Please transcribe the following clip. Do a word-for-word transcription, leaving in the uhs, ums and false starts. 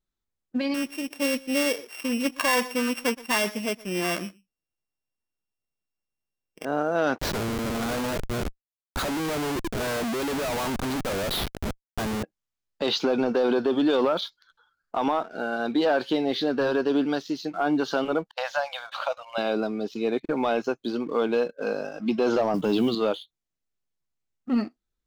Benim için keyifli çiftlik koltuğunu çok tercih etmiyorum. Ya, evet, eee, hani kadınların eee, böyle bir avantajı da var. Hani eşlerine devredebiliyorlar ama eee, bir erkeğin eşine devredebilmesi için anca sanırım teyzen gibi bir kadınla evlenmesi gerekiyor. Maalesef bizim öyle eee, bir dezavantajımız var. Hı.